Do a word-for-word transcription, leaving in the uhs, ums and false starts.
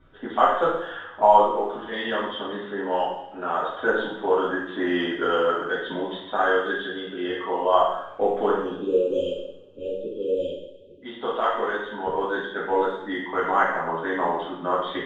faktor, a okruženje, odnosno mislimo na stres u porodici, recimo uticaj određenih lijekova, opojnih droga, alkohola. Isto tako recimo određene bolesti koje majka možda ima u trudnoći,